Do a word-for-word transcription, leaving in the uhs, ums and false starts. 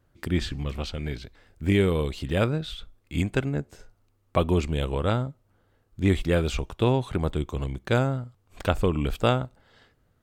Η κρίση που μας βασανίζει. δύο χιλιάδες, ίντερνετ, παγκόσμια αγορά. δύο χιλιάδες οκτώ, χρηματοοικονομικά, καθόλου λεφτά.